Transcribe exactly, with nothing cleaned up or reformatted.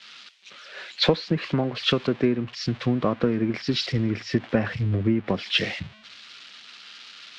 Цус нэгт монголчуудад дээрэмдсэн түнд одоо эргэлзэж тэнэгэлзэж байх юм уу болжээ.